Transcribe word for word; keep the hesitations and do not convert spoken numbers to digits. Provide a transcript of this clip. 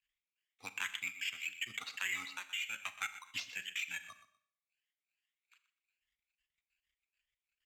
Po takim przeżyciu dostaję zawsze ataku histerycznego.